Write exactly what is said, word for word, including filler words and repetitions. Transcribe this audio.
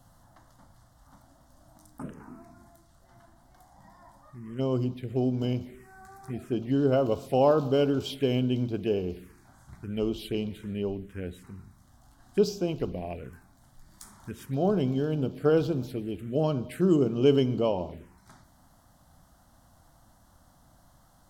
You know, he told me, he said, you have a far better standing today than those saints in the Old Testament. Just think about it. This morning, you're in the presence of this one true and living God.